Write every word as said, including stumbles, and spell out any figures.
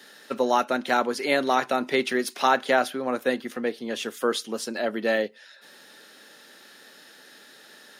of the Locked On Cowboys and Locked On Patriots podcast. We want to thank you for making us your first listen every day.